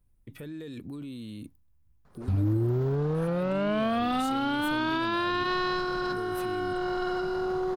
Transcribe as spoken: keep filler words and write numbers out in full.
Pellel ɓuri wulugo